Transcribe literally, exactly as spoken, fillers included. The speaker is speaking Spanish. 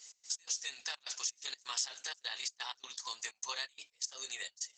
de ostentar las posiciones más altas de la lista Adult Contemporary estadounidense.